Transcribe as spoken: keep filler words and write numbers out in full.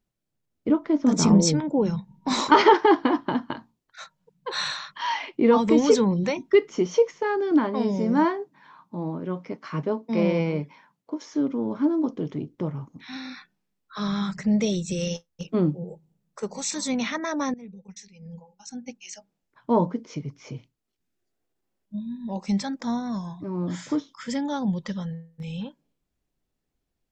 이렇게 나 해서 지금 침 나오 고여. 아, 이렇게 너무 식 좋은데? 그치. 식사는 어. 아니지만 어 이렇게 어. 가볍게 코스로 하는 것들도 있더라고. 아, 근데 이제 응. 뭐 그 코스 중에 하나만을 먹을 수도 있는 건가? 선택해서? 어 그치, 그치. 음, 어, 괜찮다. 어 코스 그 생각은 못 해봤네.